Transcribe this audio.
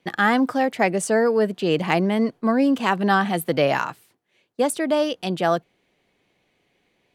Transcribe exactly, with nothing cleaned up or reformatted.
I'm Claire Trageser with Jade Hindman. Maureen Cavanaugh has the day off. Yesterday, Angelica